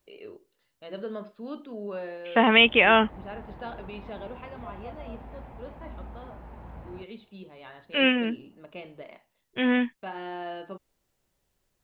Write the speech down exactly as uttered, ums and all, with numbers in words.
يعني تفضل مبسوط فهماكي اه. ومش عارف تشتغل، بيشغلوه حاجه معينه ياخد فلوسها يحطها ويعيش فيها يعني عشان يعيش في امم المكان ده يعني. امم ف...